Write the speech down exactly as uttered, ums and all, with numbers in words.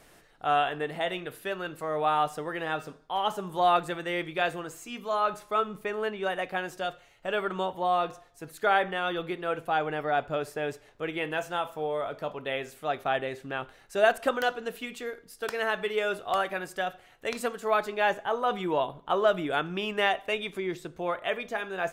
Uh, and then heading to Finland for a while. So we're going to have some awesome vlogs over there. If you guys want to see vlogs from Finland, you like that kind of stuff, head over to Molt Vlogs. Subscribe now. You'll get notified whenever I post those. But again, that's not for a couple days. It's for like five days from now. So that's coming up in the future. Still going to have videos, all that kind of stuff. Thank you so much for watching, guys. I love you all. I love you. I mean that. Thank you for your support. Every time that I